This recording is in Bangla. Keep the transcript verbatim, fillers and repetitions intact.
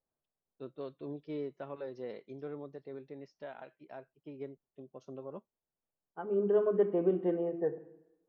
তো তো তুমি কি তাহলে এই যে ইনডোরের মধ্যে টেবিল টেনিসটা আর কি আর কি কি গেম তুমি পছন্দ করো? আমি ইনডোরের মধ্যে টেবিল টেনিস